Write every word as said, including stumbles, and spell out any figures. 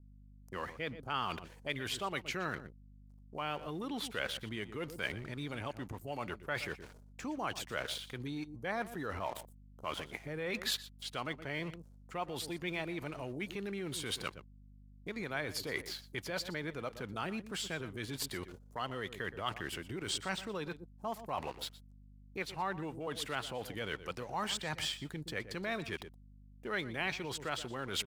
your head pound, and your stomach churn. While a little stress can be a good thing and even help you perform under pressure, too much stress can be bad for your health, causing headaches, stomach pain, trouble sleeping, and even a weakened immune system. In the United States, it's estimated that up to ninety percent of visits to primary care doctors are due to stress-related health problems. It's hard to avoid stress altogether, but there are steps you can take to manage it. During National Stress Awareness